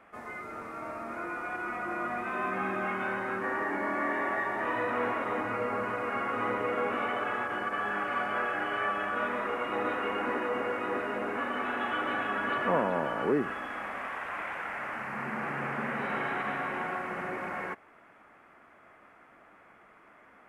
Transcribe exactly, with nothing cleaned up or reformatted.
Oh, oui.